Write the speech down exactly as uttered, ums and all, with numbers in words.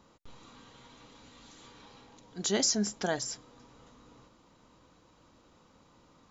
джейсон стресс